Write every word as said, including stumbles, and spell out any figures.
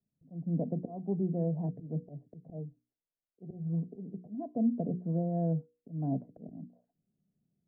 thinking that the dog will be very happy with this because it is it can happen, but it's rare in my experience.